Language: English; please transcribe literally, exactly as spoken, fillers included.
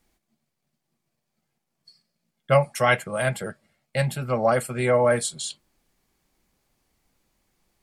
Don't try to enter into the life of the oasis.